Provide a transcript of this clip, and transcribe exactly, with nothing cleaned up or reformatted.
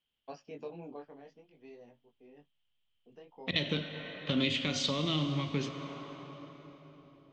Mas que todo mundo gosta de comédia tem que ver, né? Porque não tem É, como. ta- também ficar só na- numa coisa